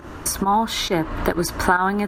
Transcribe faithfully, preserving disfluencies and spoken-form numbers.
small ship that was plowing